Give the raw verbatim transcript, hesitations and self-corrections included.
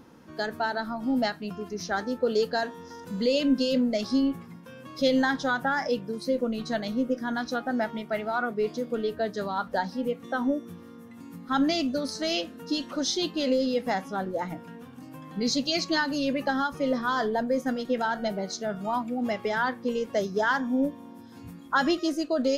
कर पा रहा हूँ। मैं अपनी टूटी शादी को लेकर ब्लेम गेम नहीं खेलना चाहता, एक दूसरे को नीचा नहीं दिखाना चाहता। मैं अपने परिवार और बेटे को लेकर जवाबदेही रखता हूँ। हमने एक दूसरे की खुशी के लिए ये फैसला लिया है। ऋषिकेश ने आगे ये भी कहा, फिलहाल लंबे समय के बाद मैं बैचलर हुआ हूँ, मैं प्यार के लिए तैयार हूँ, अभी किसी को डेट